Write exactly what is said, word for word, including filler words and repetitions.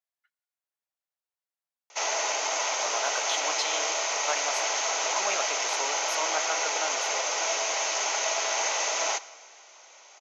でもなんか気持ちわかります。僕も今結構そそんな感覚なんですよ。